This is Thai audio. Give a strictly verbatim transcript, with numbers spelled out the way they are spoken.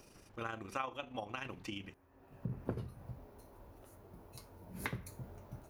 เวลาหนูเศร้าก็มองหน้าหนุ่มจีนเนี่ย